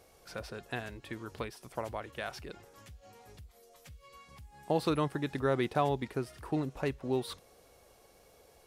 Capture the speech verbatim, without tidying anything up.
access it and to replace the throttle body gasket. Also, don't forget to grab a towel because the coolant pipe will